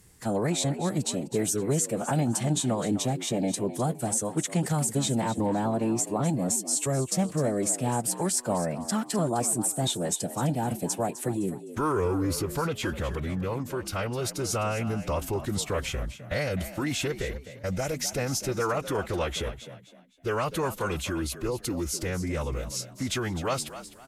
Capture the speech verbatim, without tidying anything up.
coloration, or itching. There's the risk of unintentional injection into a blood vessel, which can cause vision abnormalities, blindness, stroke, temporary scabs, or scarring. Talk to a licensed specialist to find out if it's right for you. Burrow is a furniture company known for timeless design and thoughtful construction, and free shipping, and that extends to their outdoor collection. Their outdoor furniture is built to withstand the elements, featuring rust,